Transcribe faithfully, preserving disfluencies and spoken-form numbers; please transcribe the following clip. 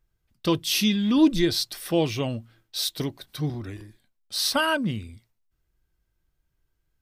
to ci ludzie stworzą struktury. Sami.